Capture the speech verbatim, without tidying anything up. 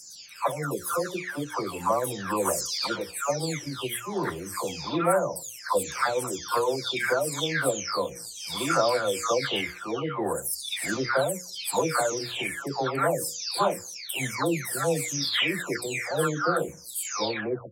Having the perfect picture of the mountain villa with a stunning piece of jewelry from Blue Nile, from tiny pearls to dazzling gemstones. Blue Nile has something to adore. Need a fast? Most items can ship overnight. Plus, enjoy guaranteed free shipping anytime. Don't miss